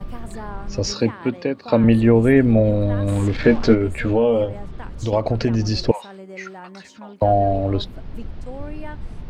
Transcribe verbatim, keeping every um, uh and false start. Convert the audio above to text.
ça serait peut-être améliorer mon le fait, euh, tu vois, euh, de raconter des histoires. Je suis pas très fort dans le